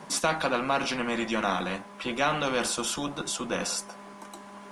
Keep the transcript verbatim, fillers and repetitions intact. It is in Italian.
Stacca dal margine meridionale, piegando verso sud-sud-est.